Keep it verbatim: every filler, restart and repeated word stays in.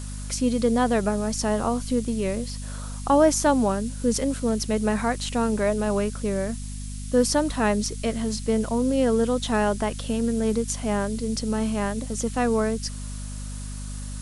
succeeded another by my side all through the years, always someone whose influence made my heart stronger and my way clearer, though sometimes it has been only a little child that came and laid its hand into my hand as if I were its